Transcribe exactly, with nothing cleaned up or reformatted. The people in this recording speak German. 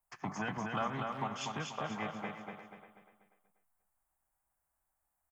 Ich sehr gut, glaube ich, man stirbt angeht.